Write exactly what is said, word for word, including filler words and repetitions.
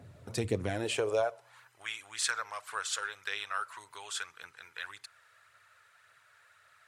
take advantage of that. We we set them up for a certain day, and our crew goes and and, and, and